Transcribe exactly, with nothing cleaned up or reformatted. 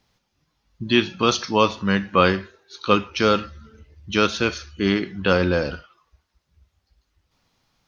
This bust was made by sculptor Joseph A. Dallaire.